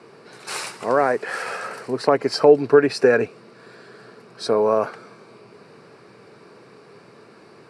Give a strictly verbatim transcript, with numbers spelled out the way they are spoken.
All right, looks like it's holding pretty steady. So uh,